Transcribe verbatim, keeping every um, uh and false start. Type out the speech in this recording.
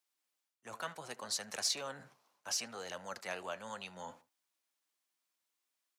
Los campos de concentración, haciendo de la muerte algo anónimo.